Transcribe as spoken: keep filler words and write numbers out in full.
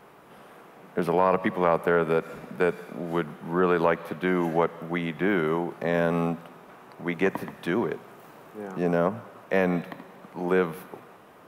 There's a lot of people out there that, that would really like to do what we do, and we get to do it, yeah. you know, and live